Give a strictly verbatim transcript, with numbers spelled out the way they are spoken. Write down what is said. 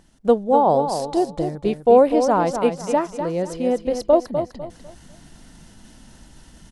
The wall stood there before his eyes exactly as he had bespoken it.